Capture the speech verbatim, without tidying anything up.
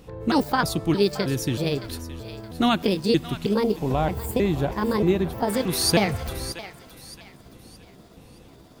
Não faço política desse jeito. Não acredito que manipular seja a maneira de fazer o certo.